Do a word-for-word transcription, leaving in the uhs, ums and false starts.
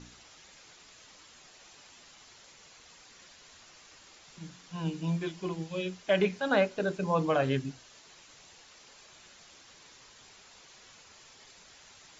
हम्म हम्म, बिल्कुल वो एक एडिक्शन है एक तरह से बहुत बड़ा ये भी।